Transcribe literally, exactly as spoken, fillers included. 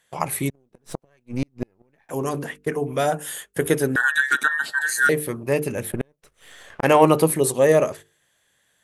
عارفين ده لسه طالع جديد، ونح- ونقعد نحكي لهم بقى فكره ان في بدايه الالفينات، انا وانا طفل صغير